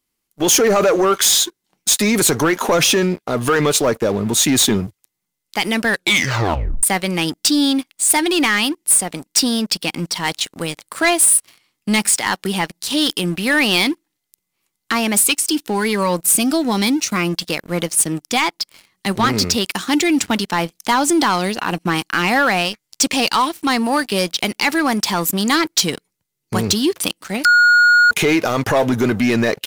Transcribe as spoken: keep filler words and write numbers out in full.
we'll show you how that works. Steve, it's a great question. I very much like that one. We'll see you soon. That number is seven one nine, seven nine one seven to get in touch with Chris. Next up, we have Kate in Burien. I am a sixty-four-year-old single woman trying to get rid of some debt. I want mm. to take one hundred twenty-five thousand dollars out of my I R A to pay off my mortgage, and everyone tells me not to. What mm. do you think, Chris? Kate, I'm probably going to be in that